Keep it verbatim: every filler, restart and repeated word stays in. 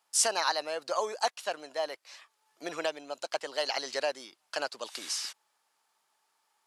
سنة على ما يبدو أو أكثر من ذلك من هنا من منطقة الغيل على الجرادي قناة بلقيس.